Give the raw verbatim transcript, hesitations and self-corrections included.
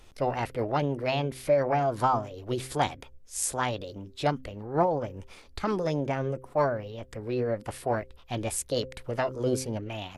So after one grand farewell volley, we fled, sliding, jumping, rolling, tumbling down the quarry at the rear of the fort, and escaped without losing a man.